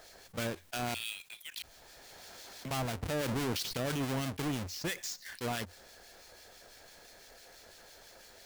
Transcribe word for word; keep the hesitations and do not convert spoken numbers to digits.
But uh, about like Paul George, thirty-one, three, and six. Like,